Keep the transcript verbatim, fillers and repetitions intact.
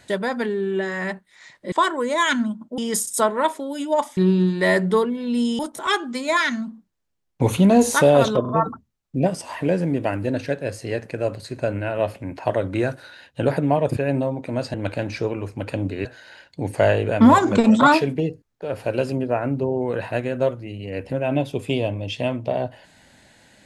شباب ال- الفرو يعني، ويتصرفوا ويوفوا دول وتقضي يعني. وفي ناس صح آه، ولا شباب. غلط؟ لا صح، لازم يبقى عندنا شوية أساسيات كده بسيطة نعرف نتحرك بيها. يعني الواحد معرض فعلا إن هو ممكن مثلا مكان شغله في مكان بعيد، فيبقى ما ما ممكن بيروحش اه. البيت، فلازم يبقى عنده حاجة يقدر يعتمد على نفسه فيها، مش هيعمل بقى